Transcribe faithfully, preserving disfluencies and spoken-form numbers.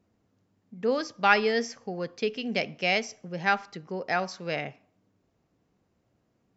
those buyers who were taking that gas will have to go elsewhere